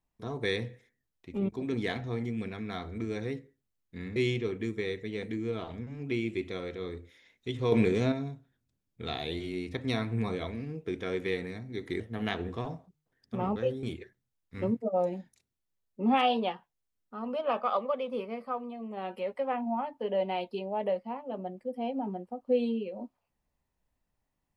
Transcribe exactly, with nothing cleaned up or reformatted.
báo về thì Ừ. cũng cũng đơn giản thôi, nhưng mà năm nào cũng đưa hết. Ừ, đi rồi đưa về, bây giờ đưa ổng đi về trời rồi, ít hôm nữa lại thắp nhang mời ổng từ trời về nữa, kiểu kiểu năm nào cũng có, nó Mà một không cái biết. ý nghĩa. Ừ. Đúng rồi, cũng hay nhỉ. Mà không biết là có ổng có đi thiệt hay không, nhưng mà kiểu cái văn hóa từ đời này truyền qua đời khác là mình cứ thế mà mình phát huy kiểu